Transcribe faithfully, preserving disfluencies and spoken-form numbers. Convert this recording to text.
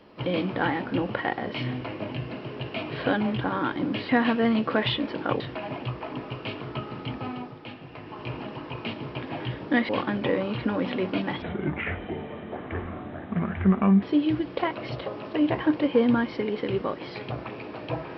in diagonal pairs. Fun times. If you have any questions about what I'm doing, you can always leave a message. And I can answer you with text, so you don't have to hear my silly silly voice.